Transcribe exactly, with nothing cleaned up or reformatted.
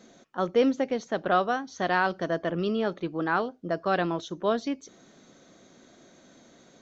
El temps d'aquesta prova serà el que determini el tribunal d'acord amb els supòsits